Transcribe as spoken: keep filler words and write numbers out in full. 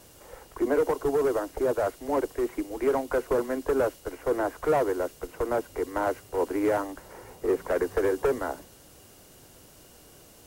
Primero porque hubo demasiadas muertes y murieron casualmente las personas clave, las personas que más podrían esclarecer el tema.